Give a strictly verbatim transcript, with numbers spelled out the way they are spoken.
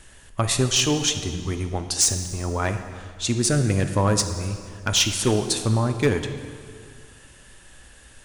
I feel sure she didn't really want to send me away. She was only advising me as she thought for my good.